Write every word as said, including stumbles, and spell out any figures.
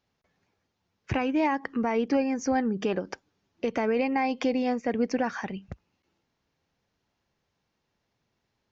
Fraideak bahitu egin zuen Mikelot, eta bere nahikerien zerbitzura jarri.